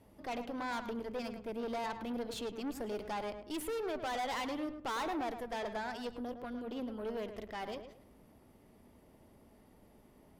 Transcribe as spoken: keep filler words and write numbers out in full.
கிடைக்குமா அப்படிங்கிறது எனக்கு தெரியல அப்படிங்கிற விஷயத்தையும் சொல்லியிருக்காரு. இசையமைப்பாளர் அனிருத் பாட மறுத்ததால தான் இயக்குனர் பொன்முடி இந்த முடிவு எடுத்திருக்காரு.